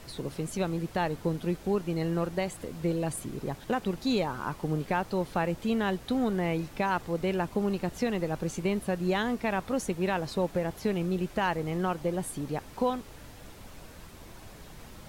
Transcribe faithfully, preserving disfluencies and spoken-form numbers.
sull'offensiva militare contro i curdi nel nord-est della Siria. La Turchia ha comunicato Fahrettin Altun, il capo della comunicazione della presidenza di Ankara, proseguirà la sua operazione militare nel nord della Siria con